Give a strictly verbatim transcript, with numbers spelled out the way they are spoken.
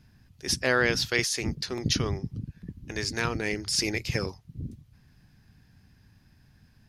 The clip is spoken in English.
This area is facing Tung Chung and is now named Scenic Hill.